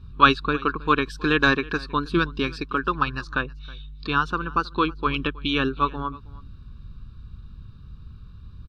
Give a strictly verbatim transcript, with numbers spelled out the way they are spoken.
Y square equal to four x के लिए directors कौन सी बनती है, एक्स इक्वल टू माइनस का है। तो यहाँ से अपने पास कोई पॉइंट है पी अल्फा कोमा